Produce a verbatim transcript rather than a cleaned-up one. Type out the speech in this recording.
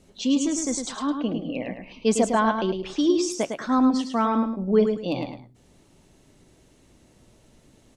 Jesus is talking here is about a peace that comes from within.